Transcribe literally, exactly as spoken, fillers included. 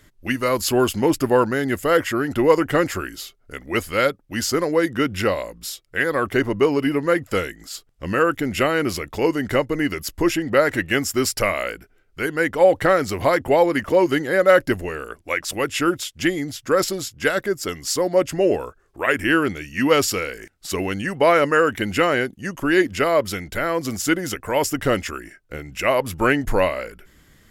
We've outsourced most of our manufacturing to other countries, and with that, we sent away good jobs and our capability to make things. American Giant is a clothing company that's pushing back against this tide. They make all kinds of high-quality clothing and activewear, like sweatshirts, jeans, dresses, jackets, and so much more, right here in the U S A. So when you buy American Giant, you create jobs in towns and cities across the country, and jobs bring pride.